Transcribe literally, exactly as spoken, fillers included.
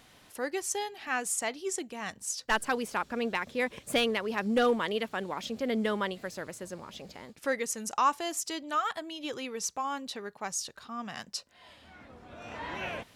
Ferguson has said he's against. That's how we stop coming back here, saying that we have no money to fund Washington and no money for services in Washington. Ferguson's office did not immediately respond to requests to comment.